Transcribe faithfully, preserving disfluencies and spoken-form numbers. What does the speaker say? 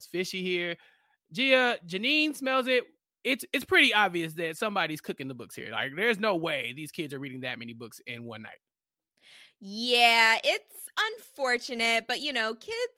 fishy here. Gia, Janine smells it. It's it's pretty obvious that somebody's cooking the books here. Like, there's no way these kids are reading that many books in one night. Yeah, it's unfortunate, but, you know, kids